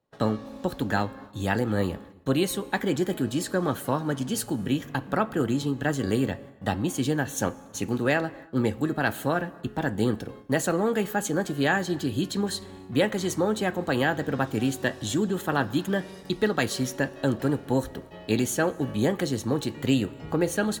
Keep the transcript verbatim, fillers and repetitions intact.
Japão, Portugal e Alemanha. Por isso, acredita que o disco é uma forma de descobrir a própria origem brasileira da miscigenação. Segundo ela, um mergulho para fora e para dentro. Nessa longa e fascinante viagem de ritmos, Bianca Gismonti é acompanhada pelo baterista Júlio Falavigna e pelo baixista Antônio Porto. Eles são o Bianca Gismonti Trio. Começamos